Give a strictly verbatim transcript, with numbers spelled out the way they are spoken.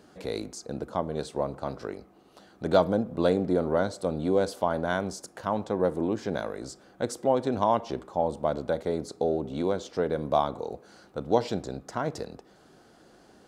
decades in the communist-run country. The government blamed the unrest on U S-financed counter-revolutionaries exploiting hardship caused by the decades-old U S trade embargo that Washington tightened